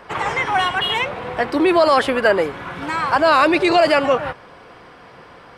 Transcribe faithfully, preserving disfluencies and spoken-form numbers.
তুমি বলো অসুবিধা নেই না আমি কি করে জানবো